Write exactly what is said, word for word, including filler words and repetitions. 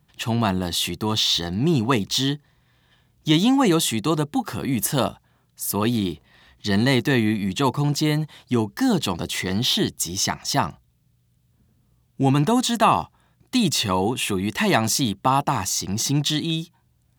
充满了许多神秘未知。也因为有许多的不可预测，所以人类对于宇宙空间有各种的诠释及想象。我们都知道，地球属于太阳系八大行星之一，